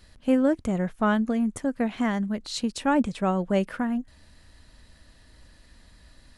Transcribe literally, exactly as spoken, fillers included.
He looked at her fondly and took her hand, which she tried to draw away, crying,